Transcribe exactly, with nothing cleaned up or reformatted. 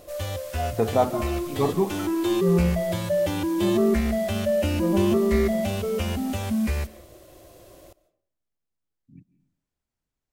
تتلعب برضو.